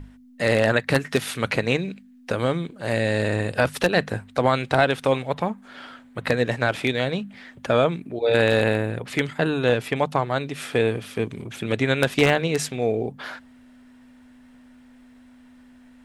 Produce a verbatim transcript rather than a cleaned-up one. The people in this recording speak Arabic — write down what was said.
آه، انا اكلت في مكانين. تمام. آه، في ثلاثة طبعا، انت عارف طبعا المقاطعة، المكان اللي احنا عارفينه يعني. تمام. و- وفي محل، في مطعم عندي في في في المدينة اللي انا فيها يعني اسمه